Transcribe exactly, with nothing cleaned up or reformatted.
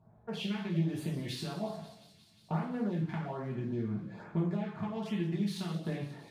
First, you're not going to do this in yourself. I'm going to empower you to do it. When God calls you to do something,